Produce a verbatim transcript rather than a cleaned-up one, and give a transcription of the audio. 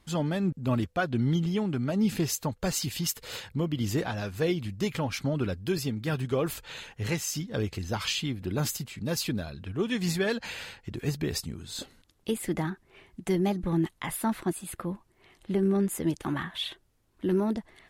nous emmène dans les pas de millions de manifestants pacifistes mobilisés à la veille du déclenchement de la deuxième guerre du Golfe. Récit avec les archives de l'Institut national de l'audiovisuel et de S B S News. Et soudain, de Melbourne à San Francisco, le monde se met en marche. Le monde